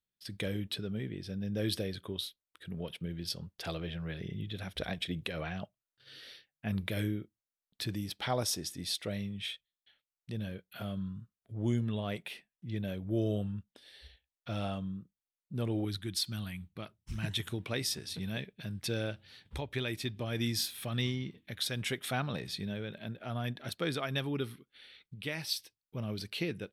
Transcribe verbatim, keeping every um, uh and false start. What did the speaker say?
to go to the movies. And in those days, of course, you couldn't watch movies on television really. You did have to actually go out and go to these palaces, these strange, you know, um, womb-like, you know, warm, um, not always good smelling, but magical places, you know, and uh, populated by these funny, eccentric families, you know, and and, and I, I suppose I never would have guessed when I was a kid that